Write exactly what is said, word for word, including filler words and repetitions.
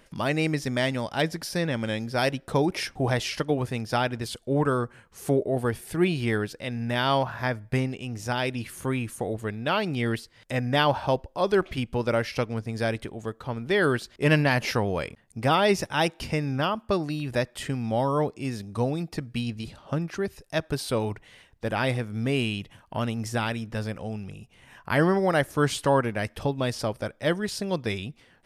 My name is Emmanuel Isaacson. I'm an anxiety coach who has struggled with anxiety disorder for over three years and now have been anxiety free for over nine years and now help other people that are struggling with anxiety to overcome theirs in a natural way. Guys, I cannot believe that tomorrow is going to be the hundredth episode that I have made on Anxiety Doesn't Own Me. I remember when I first started, I told myself that every single day